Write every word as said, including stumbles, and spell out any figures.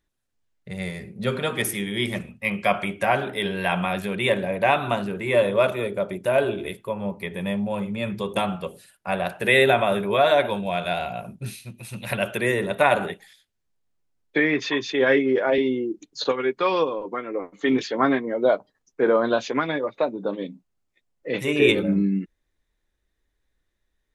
Eh, yo creo que si vivís en, en capital, en la mayoría, en la gran mayoría de barrios de capital, es como que tenés movimiento tanto a las tres de la madrugada como a la, a las tres de la tarde. Sí, sí, sí, hay, hay, sobre todo, bueno, los fines de semana ni hablar, pero en la semana hay bastante también. Sí, Este, mm,